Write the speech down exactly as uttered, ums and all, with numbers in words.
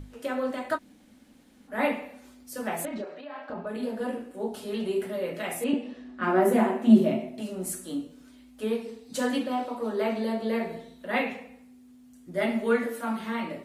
क्या बोलते हैं, राइट। सो वैसे जब भी आप कबड्डी अगर वो खेल देख रहे हैं तो ऐसे ही आवाजें आती है टीम्स की कि जल्दी पैर पकड़ो, leg leg leg, right, then hold from hand,